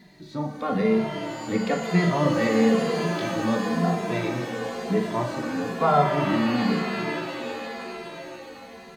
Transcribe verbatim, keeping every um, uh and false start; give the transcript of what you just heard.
S'emparer, les quatre fers en l'air, qui demandent la paix, les Français n'ont pas voulu.